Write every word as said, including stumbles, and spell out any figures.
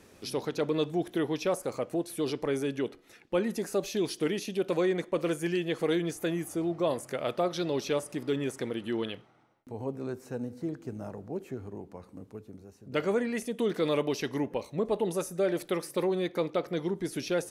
что хотя бы на двух-трех участках отвод все же произойдет. Политик сообщил, что речь идет о военных подразделениях в районе станицы Луганска, а также на участке в Донецком регионе. Договорились не только на рабочих группах. Мы потом заседали в трехсторонней контактной группе с участием